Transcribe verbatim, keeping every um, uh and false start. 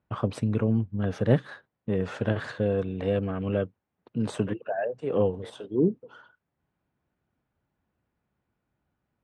خمسين جرام فراخ، آآ فراخ اللي هي معمولة من صدور عادي، آه صدور.